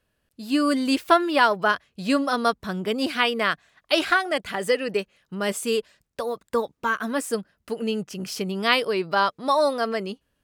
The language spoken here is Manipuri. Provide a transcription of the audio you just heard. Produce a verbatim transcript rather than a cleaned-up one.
ꯌꯨ ꯂꯤꯐꯝ ꯌꯥꯎꯕ ꯌꯨꯝ ꯑꯃ ꯐꯪꯒꯅꯤ ꯍꯥꯏꯅ ꯑꯩꯍꯥꯛꯅ ꯊꯥꯖꯔꯨꯗꯦ ꯫ ꯃꯁꯤ ꯇꯣꯞ ꯇꯣꯞꯄ ꯑꯃꯁꯨꯡ ꯄꯨꯛꯅꯤꯡ ꯆꯤꯡꯁꯤꯟꯅꯤꯡꯉꯥꯏ ꯑꯣꯏꯕ ꯃꯑꯣꯡ ꯑꯃꯅꯤ !